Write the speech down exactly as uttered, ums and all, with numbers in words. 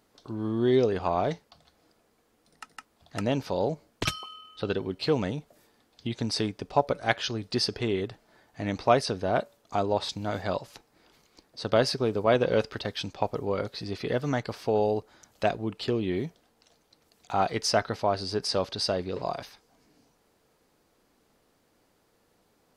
really high and then fall so that it would kill me, you can see the poppet actually disappeared, and in place of that I lost no health. So basically the way the earth protection poppet works is if you ever make a fall that would kill you, uh, it sacrifices itself to save your life.